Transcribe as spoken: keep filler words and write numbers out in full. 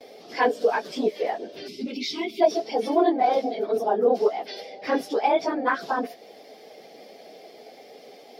kannst du aktiv werden. Über die Schaltfläche Personen melden in unserer Logo-App kannst du Eltern, Nachbarn,